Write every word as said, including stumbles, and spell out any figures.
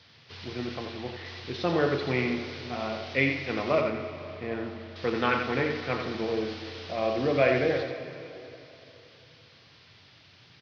within the function interval is somewhere between uh, eight and eleven, and for the nine point eight function interval is uh, the real value there is